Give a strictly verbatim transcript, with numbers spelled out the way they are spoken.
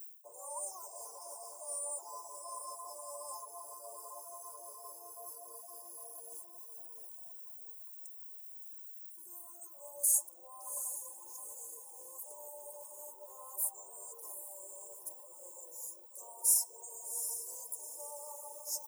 Dans